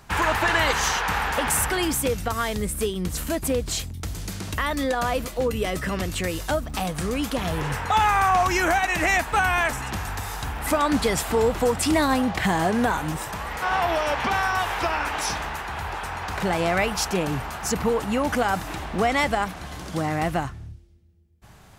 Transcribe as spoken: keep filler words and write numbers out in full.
for a finish. Exclusive behind-the-scenes footage and live audio commentary of every game. Oh, you heard it here first! From just four forty-nine per month. How about that? Player H D. Support your club whenever, wherever.